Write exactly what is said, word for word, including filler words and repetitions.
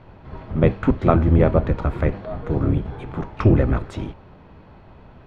mais toute la lumière doit être faite pour lui et pour tous les martyrs.